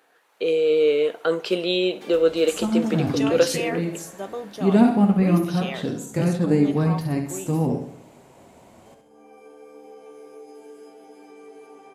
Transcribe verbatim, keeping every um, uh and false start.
e anche lì devo dire che i tempi di cottura si You don't want to be on crutches, go to the Waytag store.